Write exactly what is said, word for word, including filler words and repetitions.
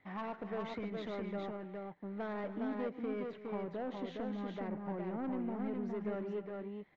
حق باشه انشالله و عید فطر پاداش شما در پایان ماه روزه‌داری